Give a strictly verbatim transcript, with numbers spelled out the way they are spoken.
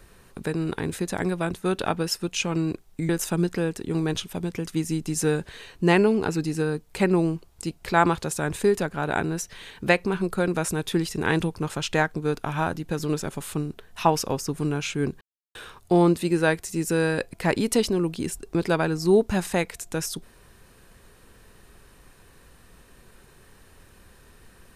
wenn ein Filter angewandt wird, aber es wird schon übelst vermittelt, jungen Menschen vermittelt, wie sie diese Nennung, also diese Kennung, die klar macht, dass da ein Filter gerade an ist, wegmachen können, was natürlich den Eindruck noch verstärken wird, aha, die Person ist einfach von Haus aus so wunderschön. Und wie gesagt, diese K I-Technologie ist mittlerweile so perfekt, dass du